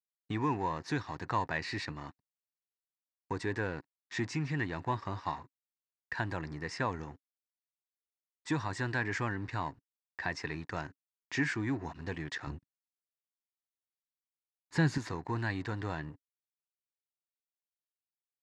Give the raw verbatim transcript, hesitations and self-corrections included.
你问我最好的告白是什么？我觉得是今天的阳光很好，看到了你的笑容，就好像带着双人票，开启了一段只属于我们的旅程。再次走过那一段段